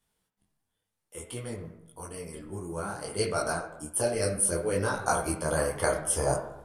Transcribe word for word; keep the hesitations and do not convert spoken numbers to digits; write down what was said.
Ekimen honen helburua ere bada itzalean zegoena argitara ekartzea.